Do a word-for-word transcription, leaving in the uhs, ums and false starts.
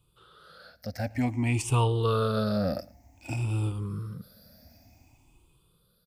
Dat heb je ook meestal... Uh, um,